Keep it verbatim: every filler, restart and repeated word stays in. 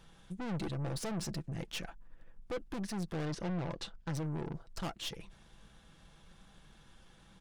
wounded a more sensitive nature, but Biggs's boys are not, as a rule, touchy.